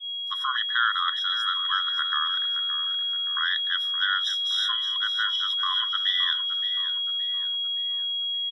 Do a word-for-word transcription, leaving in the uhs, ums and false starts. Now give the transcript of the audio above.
The Fermi paradox is that we're, right? If there's so, if there's just going to be